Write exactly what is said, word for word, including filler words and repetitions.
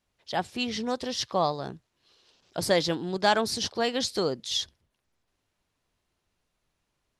Já fiz noutra escola. Ou seja, mudaram-se os colegas todos.